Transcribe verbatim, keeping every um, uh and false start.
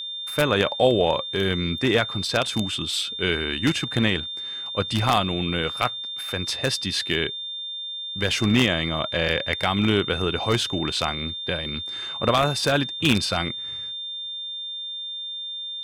falder jeg over, øh, det er Koncerthusets øh, YouTube-kanal, og de har nogle øh, ret fantastiske versioneringer af, af gamle, hvad hedder det, højskolesange derinde. Og der var særligt en sang,